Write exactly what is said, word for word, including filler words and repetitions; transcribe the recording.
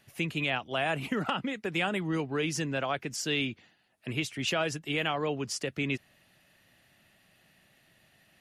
thinking out loud here, Amit, but the only real reason that I could see, and history shows that the N R L would step in, is